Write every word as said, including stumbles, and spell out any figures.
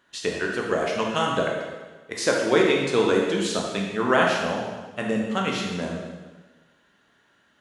Standards of rational conduct, except waiting till they do something irrational and then punishing them.